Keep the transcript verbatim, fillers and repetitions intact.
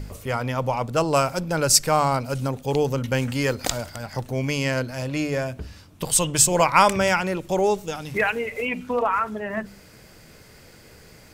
يعني أبو عبد الله عندنا الإسكان، عندنا القروض البنكية الحكومية الأهلية، تقصد بصورة عامة يعني القروض يعني؟ يعني إيه بصورة عامة